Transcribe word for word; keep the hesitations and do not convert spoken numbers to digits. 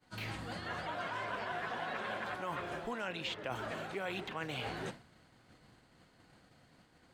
No, una lista. Ja, itt van.